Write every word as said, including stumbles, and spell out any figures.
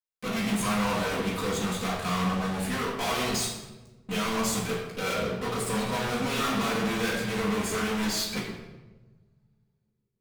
But you can find all that at we close notes dot com. And if your audience, you know, wants to pick, uh, book a phone call with me, I'm glad to do that to get over thirty minutes, pick